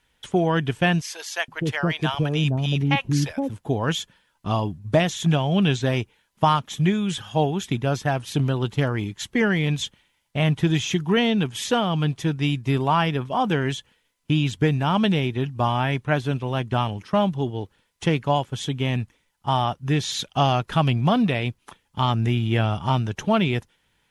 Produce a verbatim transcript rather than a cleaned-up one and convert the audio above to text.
for Defense Secretary, Secretary nominee, nominee Pete Hegseth, of course, uh, best known as a Fox News host. He does have some military experience, and to the chagrin of some and to the delight of others, he's been nominated by President-elect Donald Trump, who will take office again uh, this uh, coming Monday on the uh, on the twentieth.